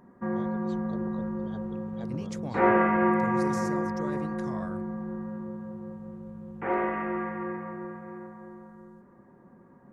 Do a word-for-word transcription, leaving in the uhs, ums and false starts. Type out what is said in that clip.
In each one, there was a self-driving car.